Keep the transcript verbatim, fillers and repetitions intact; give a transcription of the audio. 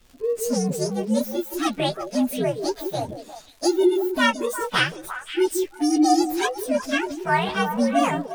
changing of Missus Tedrick into a vixen is an established fact which we may attempt to account for as we will.